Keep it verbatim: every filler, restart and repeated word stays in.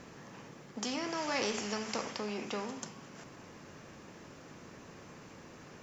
do you know where is Lengkok Tujoh